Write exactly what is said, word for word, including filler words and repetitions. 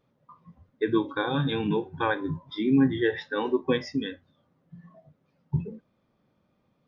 Educar em um novo paradigma de gestão do conhecimento.